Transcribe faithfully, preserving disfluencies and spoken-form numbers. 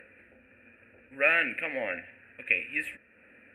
Run, come on. Okay, he's...